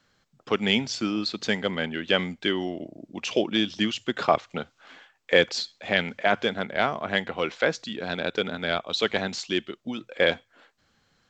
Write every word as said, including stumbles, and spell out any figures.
på den ene side, så tænker man jo, jamen det er jo utroligt livsbekræftende, at han er den, han er, og han kan holde fast i, at han er den, han er, og så kan han slippe ud af